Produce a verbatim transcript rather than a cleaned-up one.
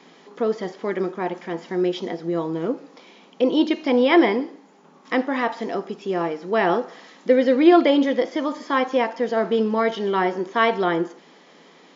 process for democratic transformation, as we all know. In Egypt and Yemen, and perhaps in O P T I as well, there is a real danger that civil society actors are being marginalized and sidelined